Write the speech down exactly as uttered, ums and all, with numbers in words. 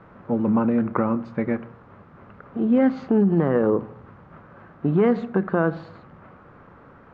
all the money and grants they get? Yes and no. Yes, because